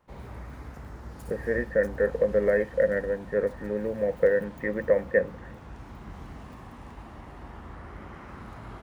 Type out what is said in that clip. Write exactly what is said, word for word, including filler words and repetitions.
The series centered on the life and adventure of Lulu Moppet and Tubby Tompkins.